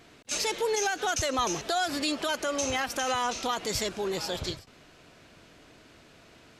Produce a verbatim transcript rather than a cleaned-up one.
Se pune la toate, mamă. Toți din toată lumea asta, la toate se pune, să știți.